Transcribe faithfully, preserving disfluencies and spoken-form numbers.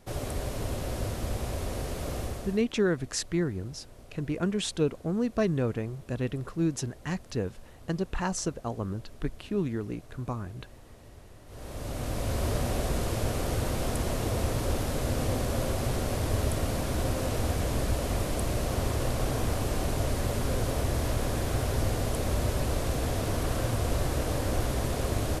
The nature of experience can be understood only by noting that it includes an active and a passive element peculiarly combined.